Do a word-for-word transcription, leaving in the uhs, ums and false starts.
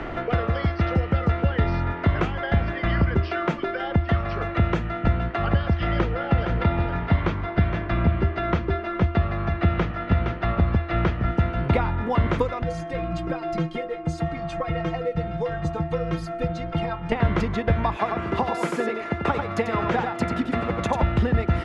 but it leads to a better place. And I'm asking you to choose that future. I'm asking you to rally. Got one foot on the stage, about to get it. Speech writer, editing words, the verbs, fidget, countdown, digit of my heart, all cynic. Pipe down, back to give you a talk clinic.